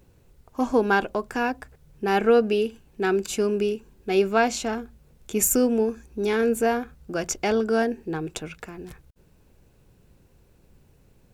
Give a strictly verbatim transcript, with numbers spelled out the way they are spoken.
Hoho mar okak, Nairobi, Nam Chumbi, Naivasha, Kisumu, Nyanza, Got Elgon na Turkana.